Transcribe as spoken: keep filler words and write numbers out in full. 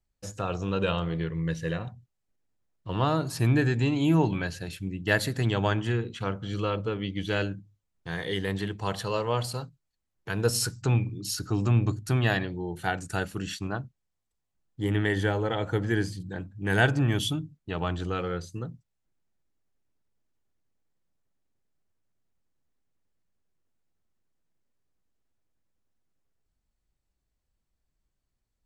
tarzında devam ediyorum mesela. Ama senin de dediğin iyi oldu mesela. Şimdi gerçekten yabancı şarkıcılarda bir güzel, yani eğlenceli parçalar varsa ben de sıktım, sıkıldım, bıktım yani bu Ferdi Tayfur işinden. Yeni mecralara akabiliriz cidden. Neler dinliyorsun yabancılar arasında?